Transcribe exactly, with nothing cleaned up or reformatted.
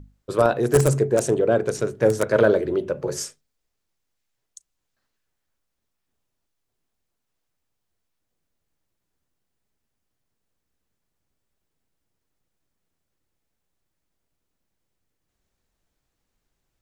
Pues va, es de esas que te hacen llorar, te, hace- te hacen sacar la lagrimita, pues.